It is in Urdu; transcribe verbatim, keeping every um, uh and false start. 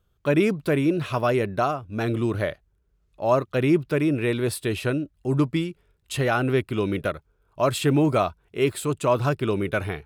قریب ترین ہوائی اڈہ منگلور ہے اور قریب ترین ریلوے اسٹیشن اڈوپی چھیانوے کلومیٹر اور شیموگہ ایک سو چودہ کلومیٹر ہیں۔